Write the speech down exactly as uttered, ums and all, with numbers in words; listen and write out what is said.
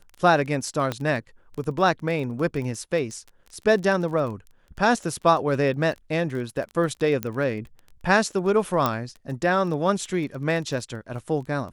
flat against Star's neck, with the black mane whipping his face, sped down the road, past the spot where they had met Andrews that first day of the raid, past the Widow Fry's, and down the one street of Manchester at a full gallop.